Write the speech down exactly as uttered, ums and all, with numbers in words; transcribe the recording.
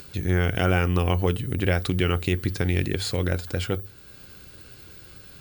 elánnal, hogy, hogy rá tudjanak építeni egyéb szolgáltatásokat.